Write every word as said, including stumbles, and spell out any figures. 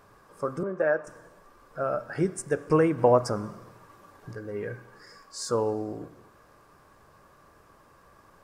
For doing that, uh, hit the play button in the layer. So